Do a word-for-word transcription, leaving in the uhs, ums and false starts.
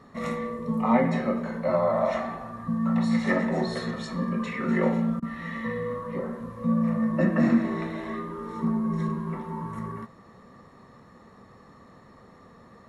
I took uh, a couple samples of some material here.